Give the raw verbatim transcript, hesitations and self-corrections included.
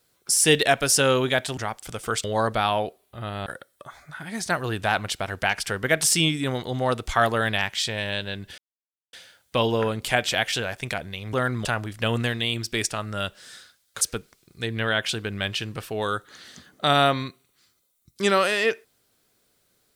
Sid episode, we got to drop for the first more about, uh, I guess not really that much about her backstory, but got to see, you know, a little more of the parlor in action, and Bolo and Ketch actually, I think, got named. Learn more time. We've known their names based on the, but they've never actually been mentioned before. Um, you know, it,